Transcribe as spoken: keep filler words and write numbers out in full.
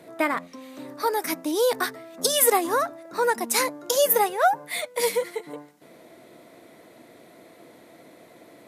たら、ほのかっていいよ、あ、言いづらいよ、ほのかちゃん言いづらいよ